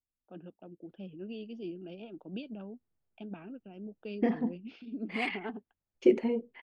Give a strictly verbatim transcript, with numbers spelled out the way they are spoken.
Còn hợp đồng cụ thể nó ghi cái gì trong đấy em có biết đâu, em bán được là em ok rồi. Chị thấy